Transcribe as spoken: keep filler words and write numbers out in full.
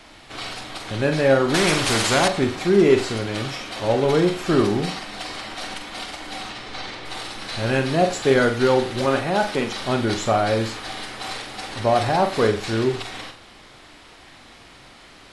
And then they are reamed exactly three eighths of an inch all the way through. And then next they are drilled one and a half inch undersize about halfway through